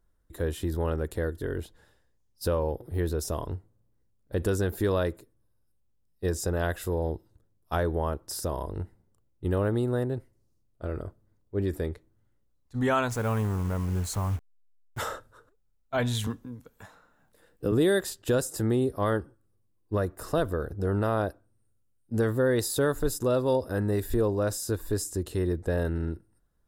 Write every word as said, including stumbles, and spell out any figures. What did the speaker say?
because she's one of the characters. So here's a song. It doesn't feel like it's an actual I want song. You know what I mean, Landon? I don't know. What do you think? To be honest, I don't even remember this song. I just... The lyrics, just to me, aren't, like, clever. They're not... They're very surface level, and they feel less sophisticated than